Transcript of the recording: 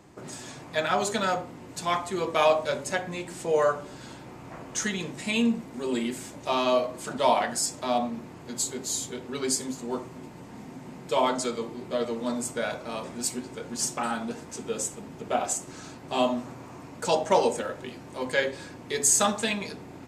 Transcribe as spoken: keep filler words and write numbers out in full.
And I was going to talk to you about a technique for treating pain relief uh, for dogs. Um, it's, it's, it really seems to work. Dogs are the, are the ones that, uh, this re that respond to this the, the best. Um, called prolotherapy. Okay, it's something